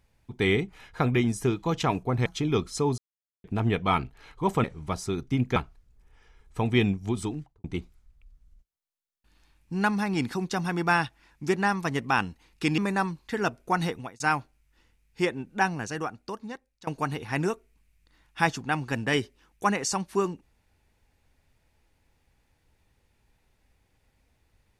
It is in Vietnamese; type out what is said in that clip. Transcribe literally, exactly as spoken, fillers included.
quốc tế, khẳng định sự coi trọng quan hệ chiến lược sâu rộng Việt Nam Nhật Bản, góp phần vào sự tin cậy. Phóng viên Vũ Dũng thông tin. Năm hai nghìn không trăm hai mươi ba, Việt Nam và Nhật Bản kỷ niệm năm mươi năm thiết lập quan hệ ngoại giao. Hiện đang là giai đoạn tốt nhất trong quan hệ hai nước. Hai chục năm gần đây, quan hệ song phương